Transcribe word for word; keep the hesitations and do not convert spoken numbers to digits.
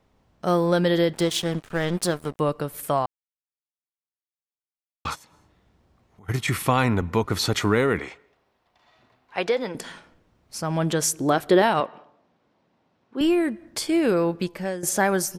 A limited edition print of the Book of Thoth. Where did you find a book of such rarity? I didn't. Someone just left it out. Weird, too, because I was